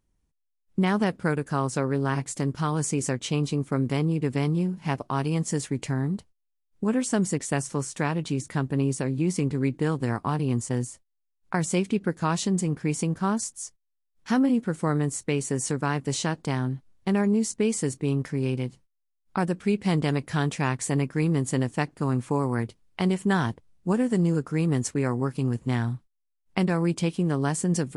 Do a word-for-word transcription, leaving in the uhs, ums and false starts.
Now that protocols are relaxed and policies are changing from venue to venue, have audiences returned? What are some successful strategies companies are using to rebuild their audiences? Are safety precautions increasing costs? How many performance spaces survived the shutdown, and are new spaces being created? Are the pre-pandemic contracts and agreements in effect going forward, and if not, what are the new agreements we are working with now? And are we taking the lessons of